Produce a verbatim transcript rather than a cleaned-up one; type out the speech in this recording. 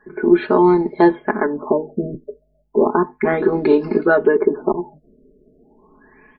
Zuschauern erste Anzeichen der Abneigung gegenüber Böttcher.